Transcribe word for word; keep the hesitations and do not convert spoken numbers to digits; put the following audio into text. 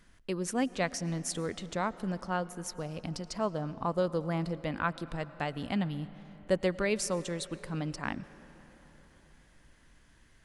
It was like Jackson and Stuart to drop from the clouds this way and to tell them, although the land had been occupied by the enemy, that their brave soldiers would come in time.